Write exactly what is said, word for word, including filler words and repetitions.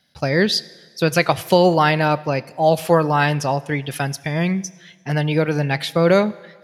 players. So it's like a full lineup, like all four lines, all three defense pairings. And then you go to the next photo